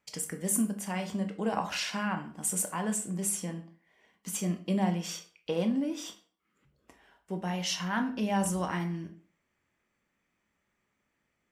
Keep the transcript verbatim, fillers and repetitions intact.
das Gewissen bezeichnet, oder auch Scham. Das ist alles ein bisschen, bisschen innerlich ähnlich, wobei Scham eher so ein